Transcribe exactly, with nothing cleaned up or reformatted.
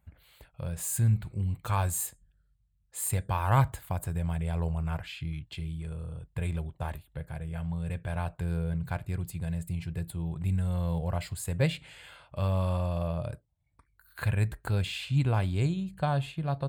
sunt un caz separat față de Maria Lomănar și cei trei lăutari pe care i-am reperat în cartierul țigănesc din județul, din orașul Sebeș. Cred că și la ei, ca și la toată